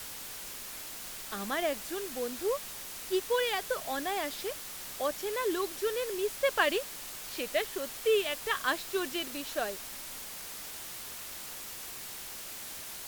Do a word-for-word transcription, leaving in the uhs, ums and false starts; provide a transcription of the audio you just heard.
আমার একজন বন্ধু কী করে এত অনায়াসে অচেনা লোকজনের মিশতে পারে সেটা সত্যিই একটা আশ্চর্যের বিষয়।